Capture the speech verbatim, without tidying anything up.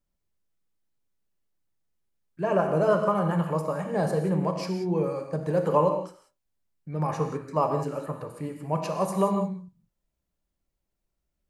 لا لا، بدات اقتنع ان احنا خلاص، طيب احنا سايبين الماتش وتبديلات غلط. امام عاشور بيطلع بينزل اكرم توفيق في ماتش اصلا.